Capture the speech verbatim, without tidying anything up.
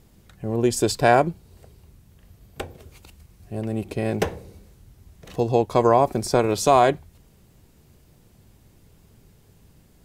and release this tab. And then you can pull the whole cover off and set it aside.